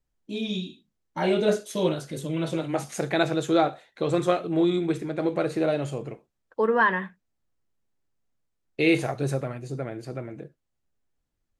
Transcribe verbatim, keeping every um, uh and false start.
Y hay otras zonas que son unas zonas más cercanas a la ciudad, que usan zo- muy vestimenta muy parecida a la de nosotros. Urbana. Exacto, exactamente, exactamente, exactamente.